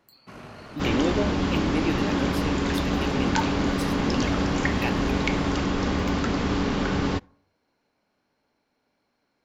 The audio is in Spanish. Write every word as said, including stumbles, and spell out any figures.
De nuevo, en medio de la noche, especialmente en noches de nieve, canta.